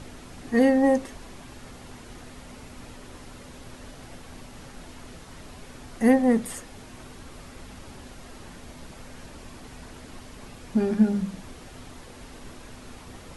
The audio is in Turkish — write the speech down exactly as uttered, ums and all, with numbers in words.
Evet. Evet. Hı hı.